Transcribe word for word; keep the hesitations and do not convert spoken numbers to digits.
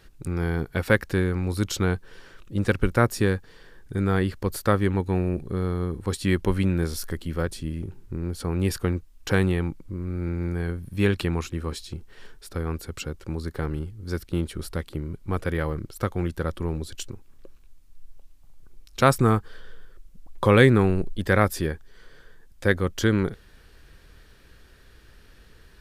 efekty muzyczne, interpretacje na ich podstawie mogą, właściwie powinny zaskakiwać i są nieskończenie wielkie możliwości stojące przed muzykami w zetknięciu z takim materiałem, z taką literaturą muzyczną. Czas na kolejną iterację tego, czym